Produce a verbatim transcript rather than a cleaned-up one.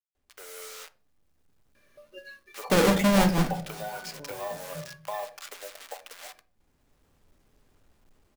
Euh, Pour aucune raison. Comportement, et cetera. Voilà, c'est pas un très bon comportement.